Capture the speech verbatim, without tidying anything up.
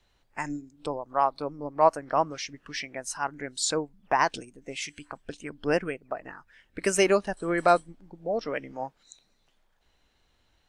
And the Lamrot, the Lamrot and Galmos should be pushing against Hardrim so badly that they should be completely obliterated by now. Because they don't have to worry about Mojo anymore.